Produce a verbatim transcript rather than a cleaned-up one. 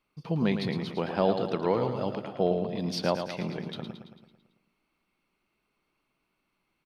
Simple meetings were held at the Royal Albert Hall in South Kensington.